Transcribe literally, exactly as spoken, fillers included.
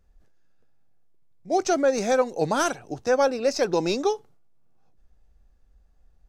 Muchos me dijeron, Omar, ¿usted va a la iglesia el domingo?